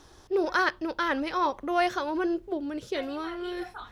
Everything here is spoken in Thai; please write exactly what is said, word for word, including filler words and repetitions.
หนูอ่านหนูอ่านไม่ออกด้วยค่ะว่ามันปุ่มมันเขียนว่า